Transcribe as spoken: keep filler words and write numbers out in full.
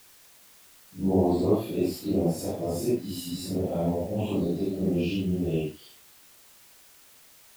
Morozov exprime un certain scepticisme à l'encontre des technologies numériques.